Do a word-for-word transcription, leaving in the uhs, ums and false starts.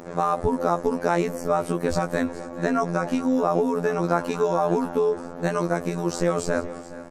Ba apurka apurka hitz batzuk esaten, denok dakigu agur, denok dakigu agurtu, denok dakigu zeo zer.